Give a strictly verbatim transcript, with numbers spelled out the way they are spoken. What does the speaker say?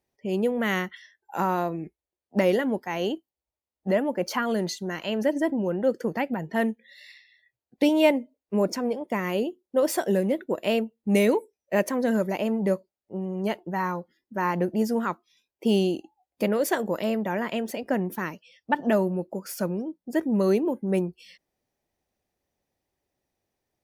Thế nhưng mà uh, đấy là một cái đấy là một cái challenge mà em rất rất muốn được thử thách bản thân. Tuy nhiên, một trong những cái nỗi sợ lớn nhất của em, nếu uh, trong trường hợp là em được um, nhận vào và được đi du học, thì cái nỗi sợ của em đó là em sẽ cần phải bắt đầu một cuộc sống rất mới một mình.